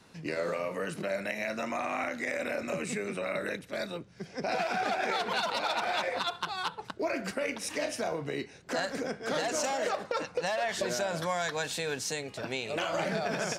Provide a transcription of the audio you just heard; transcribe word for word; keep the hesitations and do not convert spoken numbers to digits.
You're overspending at the market, and those shoes are expensive. Hey, hey. What a great sketch that would be. That, Kurt, Kurt that, sounds, that actually yeah. sounds more like what she would sing to me. Not right.